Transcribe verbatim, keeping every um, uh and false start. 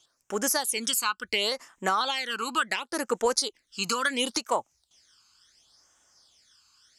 புதுசா செஞ்சு சாப்பிட்டு நாலாயிரம் ரூபாய் டாக்டருக்கு போச்சு. இதோட நிறுத்திக்கோ.